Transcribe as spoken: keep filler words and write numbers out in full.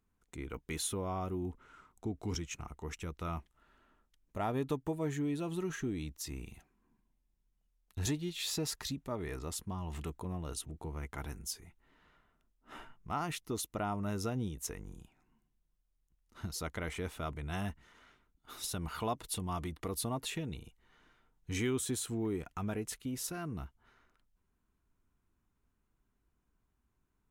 do pisoárů, kukuřičná košťata. Právě to považuji za vzrušující. Řidič se skřípavě zasmál v dokonalé zvukové kadenci. Máš to správné zanícení. Sakra šéfe, aby ne. Jsem chlap, co má být pro co nadšený. Žiju si svůj americký sen.